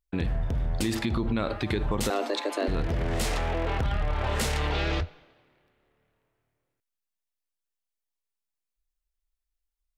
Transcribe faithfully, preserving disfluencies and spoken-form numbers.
Listki kupna ticketportal kropka c z.